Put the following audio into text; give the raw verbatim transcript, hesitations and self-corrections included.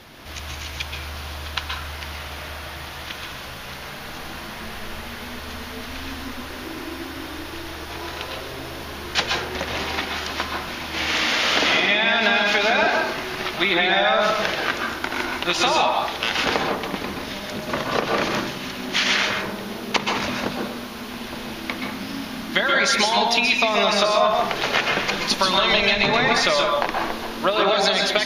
And after that, we have the saw. Very small teeth on the saw. It's for limbing anyway, so really wasn't expecting